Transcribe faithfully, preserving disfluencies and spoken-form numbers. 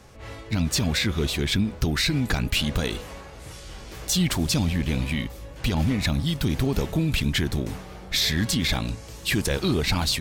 让教师和学生都深感疲惫。基础教育领域表面上一对多的公平制度，实际上却在扼杀学